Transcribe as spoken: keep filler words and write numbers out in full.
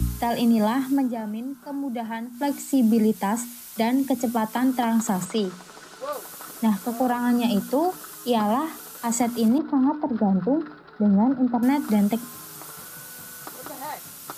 Tel inilah menjamin kemudahan, fleksibilitas, dan kecepatan transaksi. Nah, kekurangannya itu ialah aset ini sangat tergantung dengan internet dan teknologi.